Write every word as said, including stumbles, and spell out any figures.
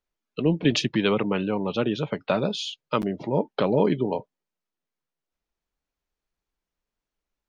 En un principi de vermellor en les àrees afectades, amb inflor, calor i dolor.